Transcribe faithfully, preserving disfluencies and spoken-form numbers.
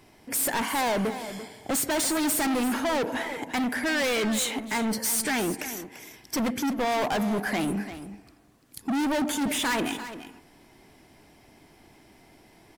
ahead, especially sending hope and courage and strength to the people of Ukraine. We will keep shining.